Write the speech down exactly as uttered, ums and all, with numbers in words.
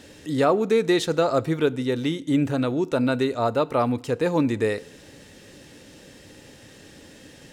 ಯಾವುದೇ ದೇಶದ ಅಭಿವೃದ್ಧಿಯಲ್ಲಿ ಇಂಧನವು ತನ್ನದೇ ಆದ ಪ್ರಾಮುಖ್ಯತೆ ಹೊಂದಿದೆ.